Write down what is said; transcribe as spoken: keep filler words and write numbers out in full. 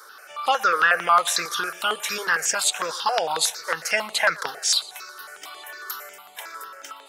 Other landmarks include thirteen ancestral halls and ten temples.